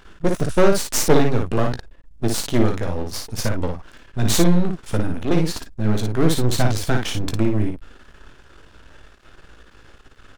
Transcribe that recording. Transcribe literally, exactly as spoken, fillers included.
With the first spilling of blood, the skewer gulls assemble, and soon, for them at least, there is a gruesome satisfaction to be reaped.